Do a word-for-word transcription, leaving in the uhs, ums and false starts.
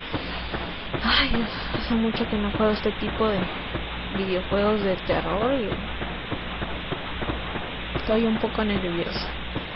Ay, hace mucho que no juego este tipo de videojuegos de terror y estoy un poco nerviosa.